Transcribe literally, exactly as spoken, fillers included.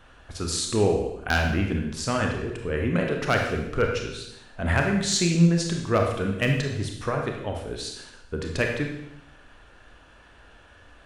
at a store and even inside it, where he made a trifling purchase, and having seen Mister Grufton enter his private office, the detective